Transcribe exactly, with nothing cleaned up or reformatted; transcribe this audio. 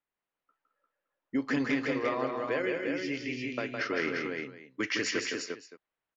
You can get around very easily by train, which is the